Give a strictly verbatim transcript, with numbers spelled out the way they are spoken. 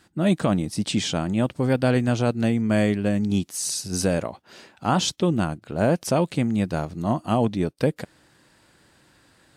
No i koniec, i cisza. Nie odpowiadali na żadne e-maile, nic, zero. Aż tu nagle, całkiem niedawno, Audioteka